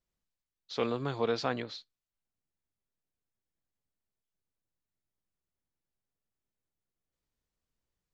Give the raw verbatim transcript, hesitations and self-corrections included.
Son los mejores años.